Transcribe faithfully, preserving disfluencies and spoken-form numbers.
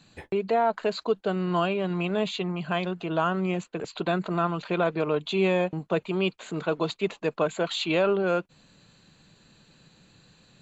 Ideea a crescut în noi, în mine și în Mihail Ghilan, este student în anul trei la biologie, împătimit, îndrăgostit de păsări și el.